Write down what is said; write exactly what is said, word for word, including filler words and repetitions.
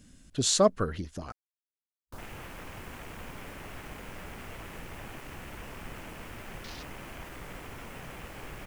To supper, he thought.